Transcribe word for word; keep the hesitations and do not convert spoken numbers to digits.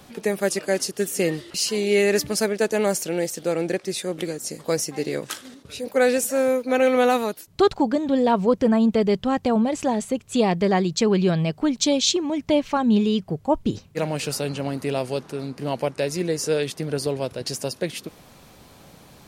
putem face ca cetățeni și e responsabilitatea noastră, nu este doar un drept, și o obligație, consider eu. Și încurajez să meargă lumea la vot. Tot cu gândul la vot înainte de toate au mers la secția de la liceul Ion Neculce și multe familii cu copii. Era mai ușor să ajungem mai întâi la vot în prima parte a zilei, să știm rezolvat acest aspect și